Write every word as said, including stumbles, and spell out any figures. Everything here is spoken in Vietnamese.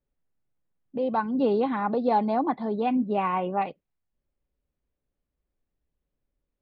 Đi bằng gì á hả? Bây giờ nếu mà thời gian dài vậy